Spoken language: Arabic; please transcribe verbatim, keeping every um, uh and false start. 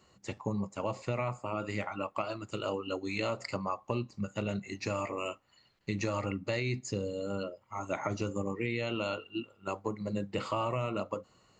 تكون متوفرة، فهذه على قائمة الأولويات. كما قلت مثلا إيجار إيجار البيت، هذا حاجة ضرورية، لابد من ادخاره، لابد